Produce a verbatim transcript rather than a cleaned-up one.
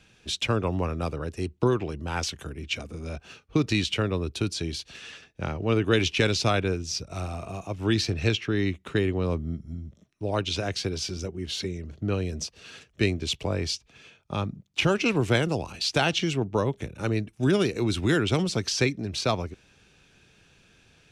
turned on one another, right? They brutally massacred each other. The Houthis turned on the Tutsis. Uh, one of the greatest genocides uh, of recent history, creating one of the largest exoduses that we've seen, with millions being displaced. Um, churches were vandalized. Statues were broken. I mean, really, it was weird. It was almost like Satan himself. Like